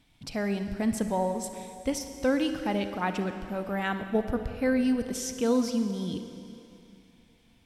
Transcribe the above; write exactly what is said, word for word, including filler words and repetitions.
Tarian Principles, this thirty credit graduate program will prepare you with the skills you need